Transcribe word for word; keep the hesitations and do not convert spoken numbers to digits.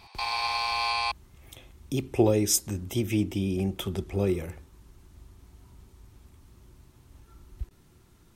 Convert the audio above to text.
He placed the D V D into the player.